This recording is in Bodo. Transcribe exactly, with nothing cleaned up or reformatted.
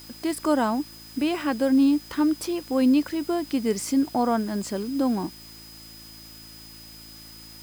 छत्तीसगढ़आव बे हादोरनि थामथि बयनिख्रुइबो गिदिरसिन अरन ओनसोल दङ।